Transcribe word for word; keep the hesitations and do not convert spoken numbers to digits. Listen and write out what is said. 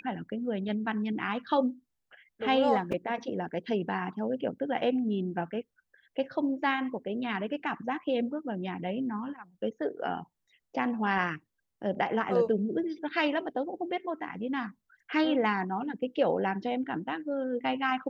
phải là cái người nhân văn nhân ái không, Đúng hay rồi. là người ta chỉ là cái thầy bà theo cái kiểu, tức là em nhìn vào cái cái không gian của cái nhà đấy, cái cảm giác khi em bước vào nhà đấy nó là một cái sự uh, chan hòa, uh, đại loại là Ừ. từ ngữ nó hay lắm mà tớ cũng không biết mô tả như nào, hay ừ. là nó là cái kiểu làm cho em cảm giác gai gai không